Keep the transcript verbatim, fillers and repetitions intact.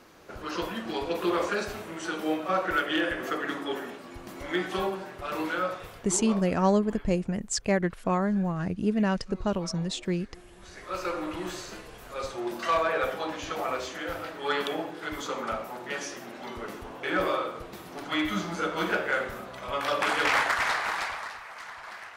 Aujourd'hui, pour Oktoberfest, nous ne célébrons pas que la bière et le fabuleux produit. Nous mettons à l'honneur. The seed lay all over the pavement, scattered far and wide, even out to the puddles in the street. C'est grâce à vous tous, grâce au travail, à la production, à la sueur, aux héros, que nous sommes là. Donc merci beaucoup. D'ailleurs, vous pourriez tous vous applaudir quand même, avant de m'applaudir.